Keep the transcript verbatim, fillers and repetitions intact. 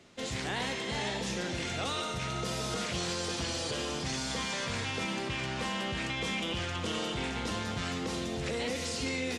Excuse